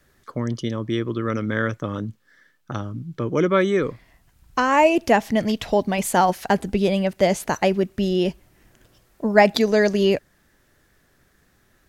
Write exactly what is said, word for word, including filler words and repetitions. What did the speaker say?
quarantine, I'll be able to run a marathon. Um, but what about you? I definitely told myself at the beginning of this that I would be regularly